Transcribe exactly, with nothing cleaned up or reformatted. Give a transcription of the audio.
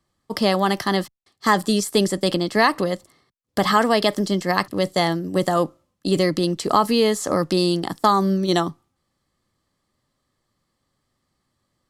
okay, I want to kind of have these things that they can interact with, but how do I get them to interact with them without either being too obvious or being a thumb, you know?